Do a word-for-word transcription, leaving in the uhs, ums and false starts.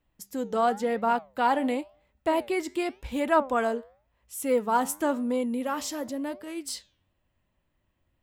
वस्तु दऽ जयबाक कारणे पैकेजकेँ फेरय पड़ल से वास्तवमे निराशाजनक अछि।